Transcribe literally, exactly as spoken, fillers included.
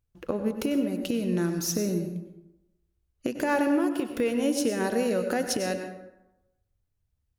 obitime ki i nam ceng i kare ma kipenye ceng aryo ka ceng